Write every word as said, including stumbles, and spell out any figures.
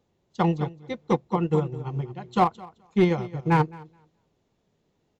trong việc tiếp tục con đường mà mình đã chọn khi ở Việt Nam.